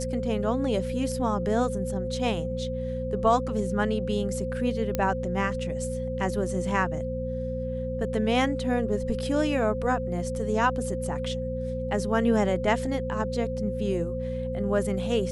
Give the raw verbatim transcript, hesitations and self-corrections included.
contained only a few small bills and some change, the bulk of his money being secreted about the mattress, as was his habit. But the man turned with peculiar abruptness to the opposite section, as one who had a definite object in view and was in haste